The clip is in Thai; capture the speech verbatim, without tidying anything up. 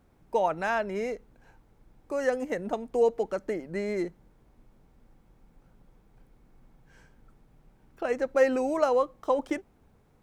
ก่อนหน้านี้ก็ยังเห็นทำตัวปกติดีใครจะไปรู้ล่ะว่าเขาคิด